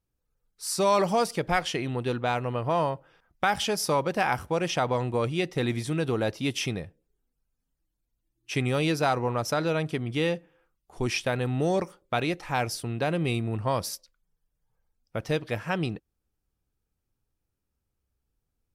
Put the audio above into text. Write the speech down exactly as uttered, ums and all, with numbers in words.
سال‌هاست که پخش این مدل برنامه‌ها بخش ثابت اخبار شبانگاهی تلویزیون دولتی چینه. چینی‌ها یه ضرب المثل دارن که میگه کشتن مرغ برای ترسوندن میمون هاست و طبق همین